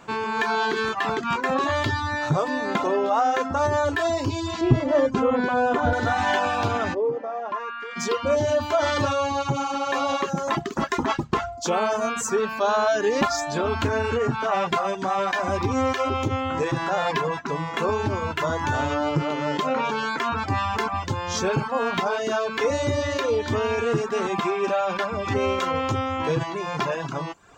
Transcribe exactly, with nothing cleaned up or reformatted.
हमको आता नहीं है तुम्हारा होना है तुझमें फना चांद सिफारिश जो करता हमारी देता वो तुमको बता शर्मो हया के पर्दे गिरा के करनी है हम